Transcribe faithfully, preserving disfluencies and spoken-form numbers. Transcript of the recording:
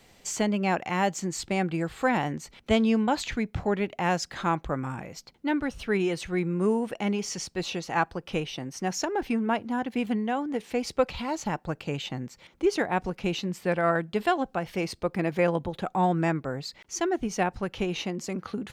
sending out ads and spam to your friends, then you must report it as compromised. Number three is remove any suspicious applications. Now, some of you might not have even known that Facebook has applications. These are applications that are developed by Facebook and available to all members. Some of these applications include